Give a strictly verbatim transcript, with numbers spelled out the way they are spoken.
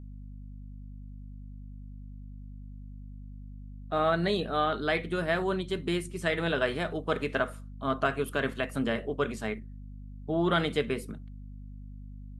आ, नहीं, लाइट जो है वो नीचे बेस की साइड में लगाई है, ऊपर की तरफ, अ, ताकि उसका रिफ्लेक्शन जाए ऊपर की साइड, पूरा नीचे बेस में।